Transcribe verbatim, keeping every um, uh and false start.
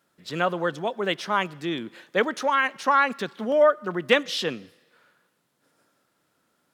In other words, what were they trying to do? They were trying, trying to thwart the redemption